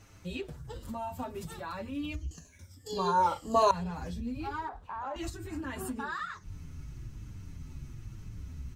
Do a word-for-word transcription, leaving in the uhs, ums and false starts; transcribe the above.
مع فامي ديالي مع مع راجلي. شوفي هنا سيدي